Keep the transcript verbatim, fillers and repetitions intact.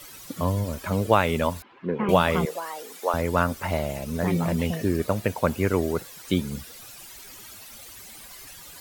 อ๋อ ทั้งวัยเนาะ หนึ่ใงช่วัย ค่ะ วัย วัยวางแผน แล้วอีกวาอันหนึ่ง คือ ต้องเป็นคนที่รู้จริง